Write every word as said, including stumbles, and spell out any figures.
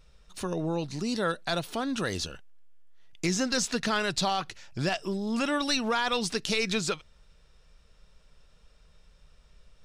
for a world leader at a fundraiser. Isn't this the kind of talk that literally rattles the cages of